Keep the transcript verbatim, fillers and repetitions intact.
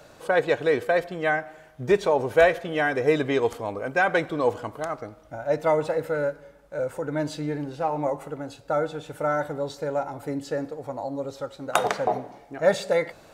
Vijf jaar geleden, vijftien jaar, dit zal over vijftien jaar de hele wereld veranderen. En daar ben ik toen over gaan praten. Ja, hey, trouwens even uh, voor de mensen hier in de zaal, maar ook voor de mensen thuis. Als je vragen wil stellen aan Vincent of aan anderen straks in de uitzending. Ja. Hashtag